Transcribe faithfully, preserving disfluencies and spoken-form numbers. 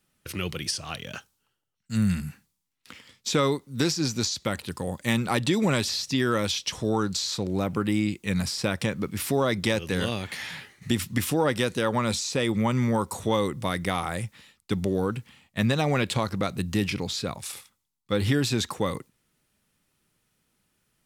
if nobody saw you. Mm. So this is the spectacle, and I do want to steer us towards celebrity in a second, but before I get Good there, luck. Be- before I get there, I want to say one more quote by Guy Debord, and then I want to talk about the digital self. But here's his quote.